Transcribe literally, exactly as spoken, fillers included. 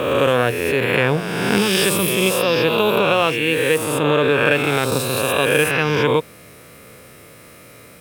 Ja že som si myslel, že toľko veľa zlých vecí som urobil predtým, ako som sa stal kresťanom,